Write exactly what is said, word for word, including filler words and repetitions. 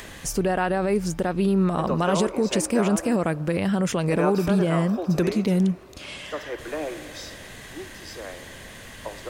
Studia Rádia Wave zdravím manažerku českého ženského rugby Hanu Schlangerovou. Dobrý den. Dobrý den.